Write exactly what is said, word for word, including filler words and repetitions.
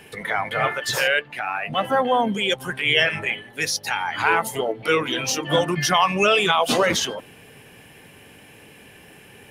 Encounter of the turd kind. But there won't be a pretty ending this time. Half your billions should go to John Williams. Now brace your